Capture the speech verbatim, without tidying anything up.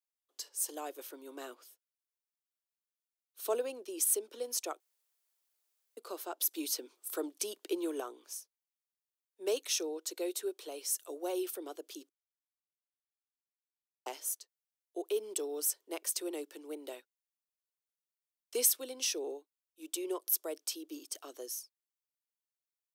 saliva from your mouth. Following these simple instructions, you cough up sputum from deep in your lungs. Make sure to go to a place away from other people, or indoors next to an open window. This will ensure you do not spread T B to others.